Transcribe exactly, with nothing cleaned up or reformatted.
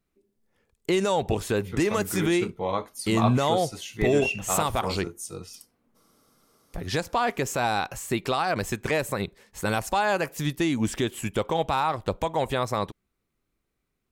Et non pour se démotiver, et non pour s'enfarger. Fait que j'espère que ça c'est clair, mais c'est très simple. C'est dans la sphère d'activité où ce que tu te compares, tu n'as pas confiance en toi.